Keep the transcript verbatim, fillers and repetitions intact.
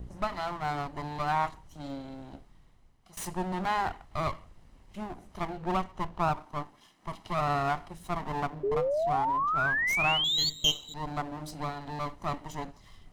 Urbana è una delle arti che secondo me è più, tra virgolette, aperta, perché ha a che fare con la vibrazione, cioè sarà anche il tecnico della musica nell'ottanta, cioè